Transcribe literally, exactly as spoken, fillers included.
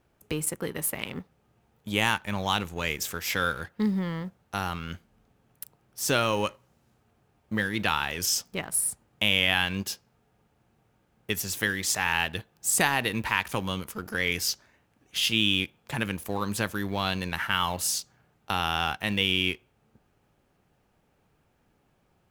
basically the same. Yeah, in a lot of ways, for sure. Mm-hmm. Um, so Mary dies. Yes. And it's this very sad, sad, impactful moment for Grace. She kind of informs everyone in the house, uh, and they